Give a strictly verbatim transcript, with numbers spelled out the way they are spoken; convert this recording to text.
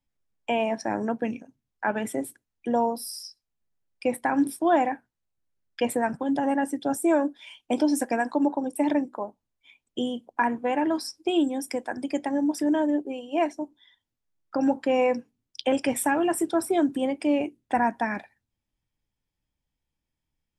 eh, o sea, una opinión. A veces los que están fuera, que se dan cuenta de la situación, entonces se quedan como con ese rencor. Y al ver a los niños que están, que están emocionados y eso, como que el que sabe la situación tiene que tratar